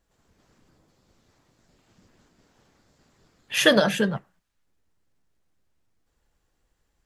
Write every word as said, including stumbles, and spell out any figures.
是的，是的。